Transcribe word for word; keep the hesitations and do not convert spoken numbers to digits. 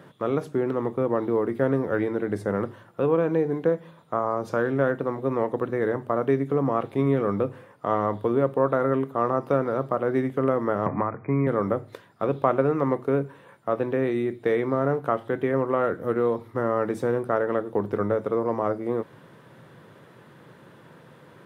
നല്ല സ്പീഡിൽ നമുക്ക് വണ്ടി ഓടിക്കാനും കഴിയുന്നൊരു ഡിസൈനാണ്. അതുപോലെ തന്നെ ഇതിൻ്റെ സൈഡിലായിട്ട് നമുക്ക് നോക്കപ്പെടുത്തേക്ക് അറിയാം പല രീതിക്കുള്ള മാർക്കിങ്ങുകളുണ്ട്. പൊതുവെ അപ്പോളോ ടയറുകളിൽ കാണാത്ത തന്നെ പല രീതിക്കുള്ള മാർക്കിങ്ങുകളുണ്ട്. അത് പലതും നമുക്ക് അതിൻ്റെ ഈ തേയ്മാനം കാൽക്കുലേറ്റ് ചെയ്യാനുള്ള ഒരു ഡിസൈനും കാര്യങ്ങളൊക്കെ കൊടുത്തിട്ടുണ്ട്. എത്രത്തോളം മാർക്കിങ്